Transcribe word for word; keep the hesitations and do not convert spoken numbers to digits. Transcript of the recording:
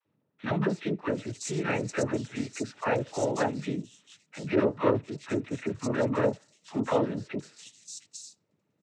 Number sequence is three nine seven three six five four one three, and your birth is twenty-fifth November two thousand six.